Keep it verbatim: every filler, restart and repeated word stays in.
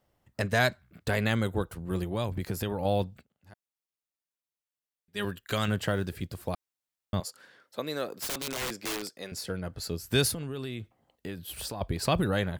And that dynamic worked really well because they were all they were gonna try to defeat the Flash. Else something that something always gives in certain episodes. This one really is sloppy, sloppy writing.